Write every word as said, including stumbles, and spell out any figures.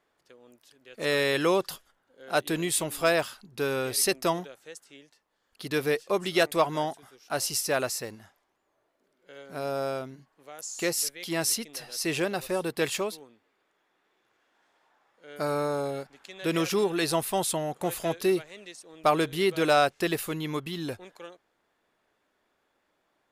Et l'autre a tenu son frère de sept ans qui devait obligatoirement assister à la scène. Euh, Qu'est-ce qui incite ces jeunes à faire de telles choses? euh, De nos jours, les enfants sont confrontés par le biais de la téléphonie mobile